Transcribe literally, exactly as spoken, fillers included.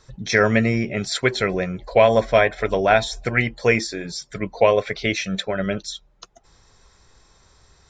Germany and Switzerland qualified for the last three places through qualification tournaments.